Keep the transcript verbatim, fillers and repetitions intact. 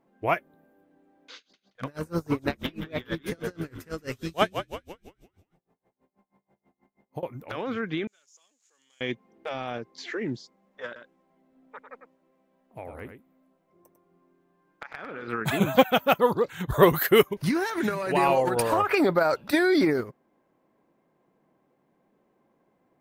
What? What? What? What? What? Oh, no. No one's redeemed that song from my uh, streams. Yeah. All right. I have it as a redeem. Roku. You have no idea wow, what we're talking about, do you?